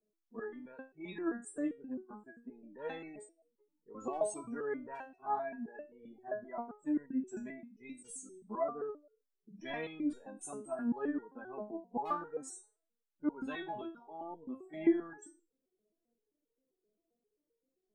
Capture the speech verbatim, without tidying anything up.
where he met Peter and stayed with him for fifteen days. It was also during that time that he had the opportunity to meet Jesus' brother, James, and sometime later, with the help of Barnabas, who was able to calm the fears